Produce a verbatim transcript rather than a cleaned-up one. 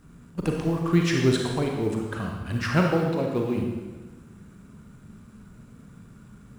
But the poor creature was quite overcome, and trembled like a leaf.